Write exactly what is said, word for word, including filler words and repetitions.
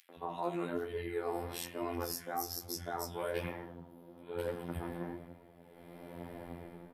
On the radio, showing the sound, some sound way. Good.